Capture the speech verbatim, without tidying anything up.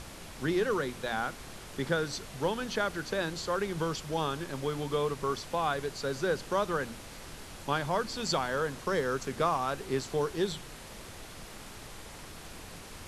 reiterate that, because Romans chapter ten, starting in verse one, and we will go to verse five, it says this: Brethren, my heart's desire and prayer to God is for Israel.